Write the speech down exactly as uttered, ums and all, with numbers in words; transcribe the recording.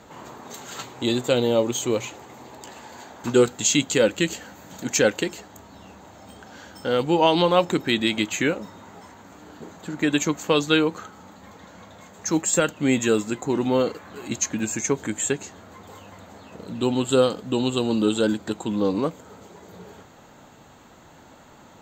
yedi tane yavrusu var. dört dişi, iki erkek, üç erkek. Ee, bu Alman av köpeği diye geçiyor. Türkiye'de çok fazla yok. Çok sert miyicazlı, koruma içgüdüsü çok yüksek. Domuza, domuz avında özellikle kullanılan.